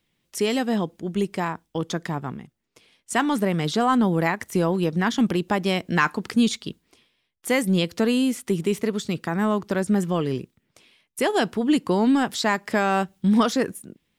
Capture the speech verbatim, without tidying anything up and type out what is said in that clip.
cieľového publika očakávame. Samozrejme, želanou reakciou je v našom prípade nákup knižky cez niektorý z tých distribučných kanálov, ktoré sme zvolili. Cieľové publikum však môže